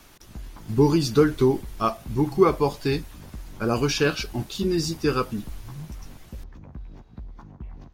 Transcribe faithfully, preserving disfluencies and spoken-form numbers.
Boris Dolto a beaucoup apporté à la recherche en kinésithérapie.